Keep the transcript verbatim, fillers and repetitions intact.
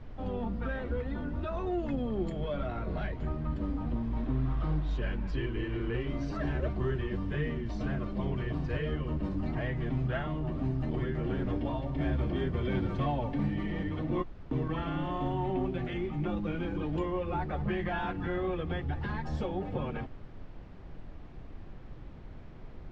Oh, baby, you know what I like. Chantilly lace and a pretty face and a ponytail hanging down, wiggling a walk and a wiggling a talk. The world around, ain't nothing in the world like a big-eyed girl to make me act so funny.